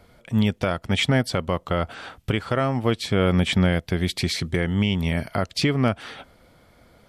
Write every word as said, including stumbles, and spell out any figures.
не так. Начинает собака прихрамывать, начинает вести себя менее активно.